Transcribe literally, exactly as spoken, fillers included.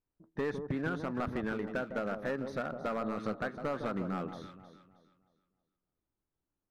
Té espines amb la finalitat de defensa davant els atacs dels animals.